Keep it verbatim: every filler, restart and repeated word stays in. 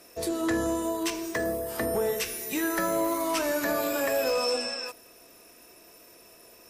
with you in the middle.